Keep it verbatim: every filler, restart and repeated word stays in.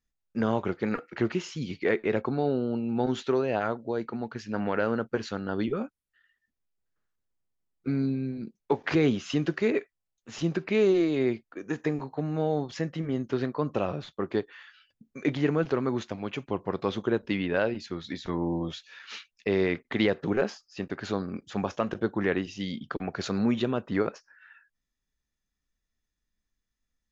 No, creo que no, creo que sí, que era como un monstruo de agua y como que se enamora de una persona viva. Mm, ok, siento que, siento que tengo como sentimientos encontrados, porque Guillermo del Toro me gusta mucho por, por toda su creatividad y sus, y sus eh, criaturas. Siento que son, son bastante peculiares y, y como que son muy llamativas.